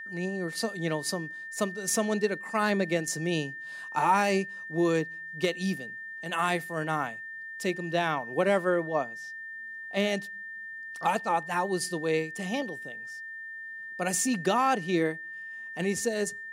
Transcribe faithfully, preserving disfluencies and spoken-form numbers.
me, or so, you know, some some someone did a crime against me, I would get even, an eye for an eye, take them down, whatever it was. And I thought that was the way to handle things. But I see God here, and he says,